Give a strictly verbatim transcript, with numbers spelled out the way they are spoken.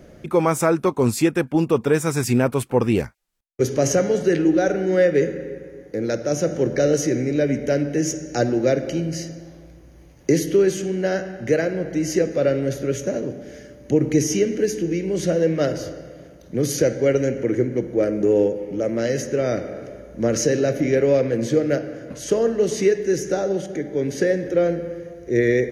pico más alto con siete punto tres asesinatos por día. Pues pasamos del lugar nueve en la tasa por cada cien mil habitantes al lugar quince. Esto es una gran noticia para nuestro estado, porque siempre estuvimos además, no sé si se acuerdan, por ejemplo, cuando la maestra Marcela Figueroa menciona, son los siete estados que concentran... Eh,